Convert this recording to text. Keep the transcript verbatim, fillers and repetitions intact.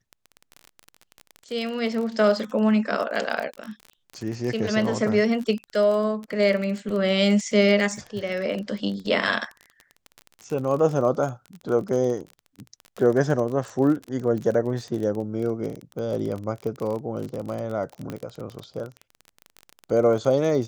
Sí, me hubiese gustado ser comunicadora, la verdad. Sí, sí, es que se Simplemente hacer nota. videos en TikTok, creerme influencer, asistir a eventos y ya. Se nota, se nota. Creo que, creo que se nota full y cualquiera coincidiría conmigo que quedaría más que todo con el tema de la comunicación social. Pero esa vaina de